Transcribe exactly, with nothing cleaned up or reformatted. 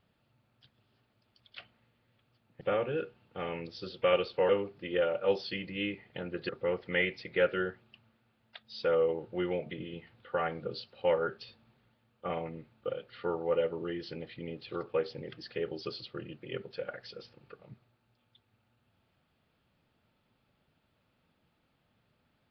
about it. Um, this is about as far as the uh, L C D and the disc are both made together, so we won't be prying those apart. Um, but for whatever reason, if you need to replace any of these cables, this is where you'd be able to access them from.